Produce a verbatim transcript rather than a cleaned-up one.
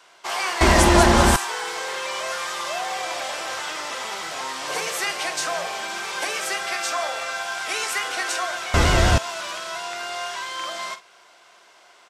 He's in control. He's in control. He's in control.